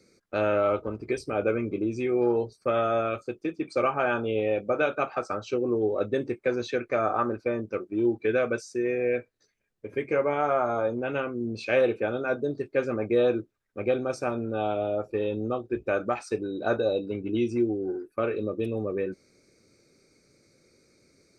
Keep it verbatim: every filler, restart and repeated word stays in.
آه كنت قسم آداب إنجليزي، فخطتي بصراحة يعني بدأت أبحث عن شغل وقدمت في كذا شركة أعمل فيها انترفيو وكده. بس الفكرة بقى إن أنا مش عارف، يعني أنا قدمت في كذا مجال. مجال مثلا آه، في النقد بتاع البحث الأدب الإنجليزي، وفرق ما بينه وما بين